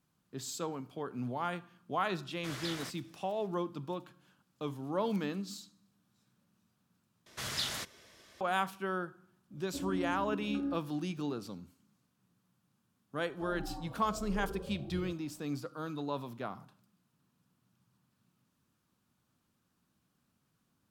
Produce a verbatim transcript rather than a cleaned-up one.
is so important. Why, why is James doing this? See, Paul wrote the book of Romans after this reality of legalism, right? Where it's you constantly have to keep doing these things to earn the love of God.